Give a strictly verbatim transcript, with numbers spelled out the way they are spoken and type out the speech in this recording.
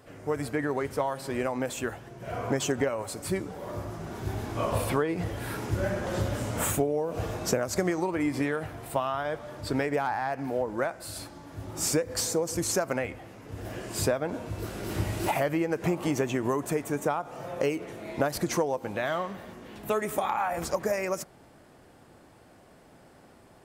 where these bigger weights are so you don't miss your, miss your go. So two, three, four. So now it's gonna be a little bit easier. Five, so maybe I add more reps. Six, so let's do seven, eight. Seven, heavy in the pinkies as you rotate to the top. Eight, nice control up and down. thirty-fives, okay, let's